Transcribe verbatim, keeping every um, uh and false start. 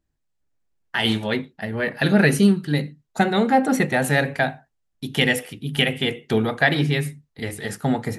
Ahí voy, ahí voy. Algo re simple. Cuando un gato se te acerca y quieres que- y quiere que tú lo acaricies, es, es como que